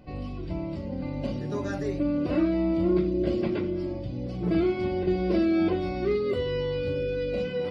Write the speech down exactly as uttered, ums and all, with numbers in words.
Ito, Kati.